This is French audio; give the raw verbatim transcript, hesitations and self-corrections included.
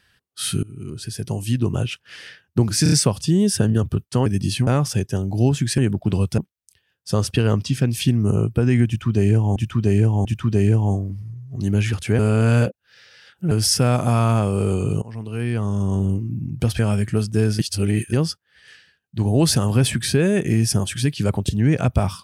ce, c'est cette envie, dommage. Donc c'est sorti, ça a mis un peu de temps et d'édition, ça a été un gros succès, il y a beaucoup de retard. Ça a inspiré un petit fan film, euh, pas dégueu du tout d'ailleurs, en, du tout d'ailleurs, en, du tout d'ailleurs en, en image virtuelle. Euh, ça a euh, engendré un perspective avec Lost Days, donc en gros c'est un vrai succès et c'est un succès qui va continuer à part.